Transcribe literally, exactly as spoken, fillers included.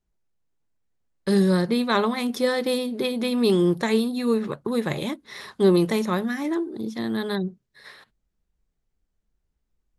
Ừ, đi vào Long An chơi đi, đi đi miền Tây vui vui vẻ, người miền Tây thoải mái lắm cho nên là